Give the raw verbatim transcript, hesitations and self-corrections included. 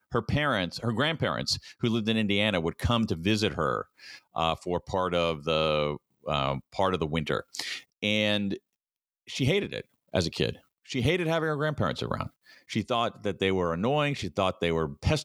her parents, her grandparents who lived in Indiana would come to visit her uh, for part of the uh, part of the winter. And she hated it as a kid. She hated having her grandparents around. She thought that they were annoying. She thought they were pest.